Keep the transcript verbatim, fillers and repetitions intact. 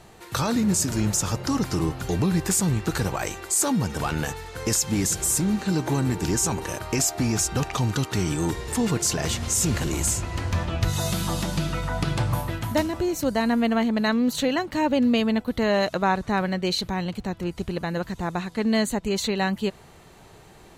කාලීන සිදුවීම් සහ තොරතුරු ඔබ වෙත සමීප කරවයි. සම්බන්ධ වන්න S B S සිංහල ගුවන්විදුලිය සමග S B S dot com dot A U forward slash sinhalese. දැන් අපි සූදානම් වෙනවා එහෙමනම් ශ්‍රී ලංකාවෙන් මේ වෙනකොට වාර්තා වන දේශපාලනික තත්ත්ව පිළිබඳව කතා බහ කරන සතියේ ශ්‍රී ලාංකීය